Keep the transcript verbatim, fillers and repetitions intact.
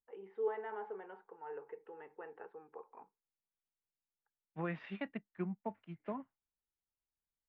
Y suena más o menos como a lo que tú me cuentas un poco. Pues fíjate que un poquito,